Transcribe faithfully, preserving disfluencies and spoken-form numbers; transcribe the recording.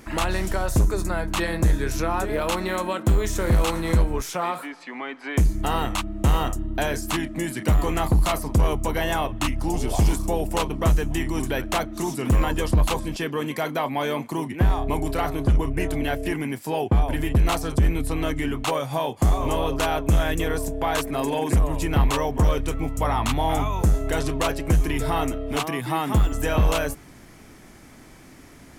Маленькая сука знает, где они лежат. Я у нее во рту, еще я у нее в ушах. А, а, эй, street music. Какой нахуй хасл, твою погоняла big loser. Всю жизнь по оффроду, брат, я двигаюсь, блядь, как крузер. Не найдешь лохов, ничей, бро, никогда в моем круге. Могу трахнуть любой бит, у меня фирменный флоу. При виде нас раздвинутся ноги любой хоу. Но до одной я не рассыпаюсь на лоу. Закрути нам роу, бро, и тут мы в Paramount. Каждый братик на три хана, на три хана. Сделал эс.